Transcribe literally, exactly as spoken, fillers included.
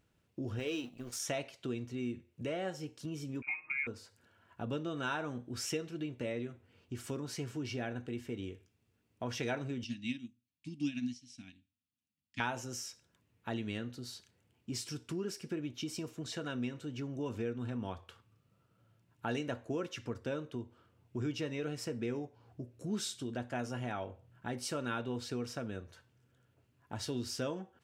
O rei e um séquito entre dez e quinze mil pessoas abandonaram o centro do império e foram se refugiar na periferia. Ao chegar no Rio de Janeiro, tudo era necessário. Casas, alimentos, estruturas que permitissem o funcionamento de um governo remoto. Além da corte, portanto, o Rio de Janeiro recebeu o custo da Casa Real, adicionado ao seu orçamento. A solução